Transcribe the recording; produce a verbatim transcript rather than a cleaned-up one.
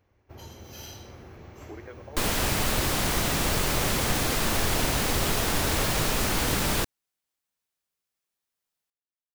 We have all